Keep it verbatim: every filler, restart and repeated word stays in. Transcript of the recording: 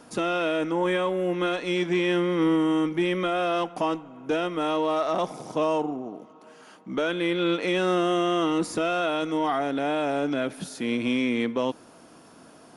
الإنسان يومئذ بما قدم وأخر بل الإنسان على نفسه بصير